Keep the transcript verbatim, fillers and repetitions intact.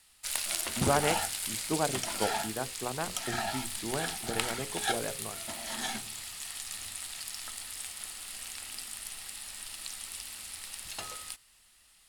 Ivanek izugarrizko idazlana utzi zuen bere laneko koadernoan.